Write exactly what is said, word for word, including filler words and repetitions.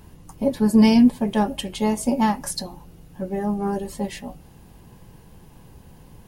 It was named for Doctor Jesse Axtell, a railroad official.